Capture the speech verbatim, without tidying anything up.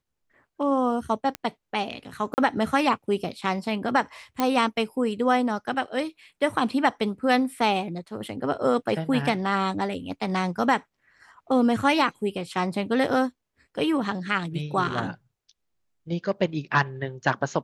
โอ้เขาแบบแปลกๆอะเขาก็แบบไม่ค่อยอยากคุยกับฉันฉันก็แบบพยายามไปคุยด้วยเนาะก็แบบเอ้ยด้วยความที่แบบเป็นเพื่อนแฟนนะเธอฉันก็แบบเออไปใช่ไหมคุยกับนางอะไรอย่างเงี้ยแต่นางก็แบบเออไม่ค่อยอยากคุยกับฉันฉันก็เลยเออก็อยู่ห่างๆดีนี่กว่าล่ะนี่ก็เป็นอีกอันหนึ่งจากประสบ